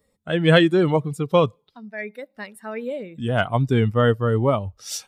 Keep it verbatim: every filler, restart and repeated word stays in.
Amy, how you doing? Welcome to the pod. I'm very good, thanks. How are you? Yeah, I'm doing very, very well.